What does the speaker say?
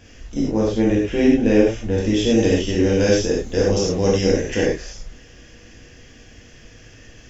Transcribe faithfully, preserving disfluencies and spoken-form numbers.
It was when the train left the station that he realised that there was a body on the tracks.